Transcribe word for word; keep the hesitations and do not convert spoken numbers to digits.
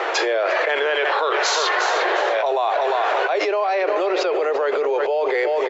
Yeah. And then it hurts a lot. A lot. I, you know, I have noticed that whenever I go to a ball game,